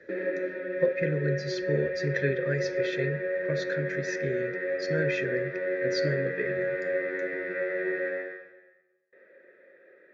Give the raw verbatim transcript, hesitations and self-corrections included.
Popular winter sports include ice fishing, cross-country skiing, snowshoeing, and snowmobiling.